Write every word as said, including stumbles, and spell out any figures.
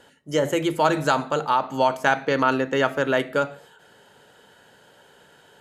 जैसे कि for example आप व्हाट्सएप पे मान लेते हैं या फिर लाइक